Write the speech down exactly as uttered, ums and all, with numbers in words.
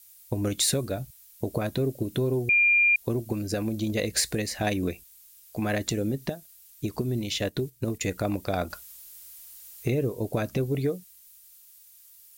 omuri Kisoga okwata oruguuto oru orukugumizamu Jinja Express Highway kumara kilomita ikumi n'ishatu n'obucweka mukaaga. Rero okwate buryo